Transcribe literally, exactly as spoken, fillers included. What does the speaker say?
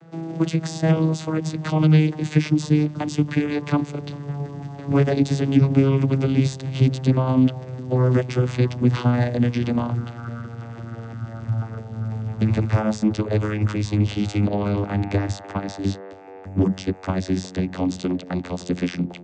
which excels for its economy, efficiency, and superior comfort. Whether it is a new build with the least heat demand, or a retrofit with higher energy demand. In comparison to ever-increasing heating oil and gas prices, wood chip prices stay constant and cost-efficient.